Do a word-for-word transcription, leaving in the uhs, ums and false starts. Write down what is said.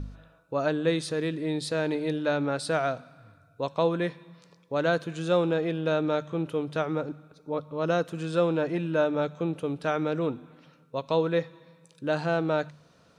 وأن ليس للإنسان إلا ما سعى، وقوله ولا تجزون إلا ما كنتم تعمل ولا تجزون إلا ما كنتم تعملون، وقوله لها ما